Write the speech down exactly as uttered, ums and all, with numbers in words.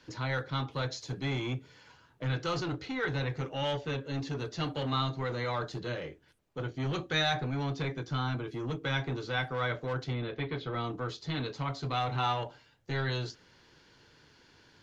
entire complex to be, and it doesn't appear that it could all fit into the Temple Mount where they are today. But if you look back, and we won't take the time, but if you look back into Zechariah fourteen, I think it's around verse ten, it talks about how there is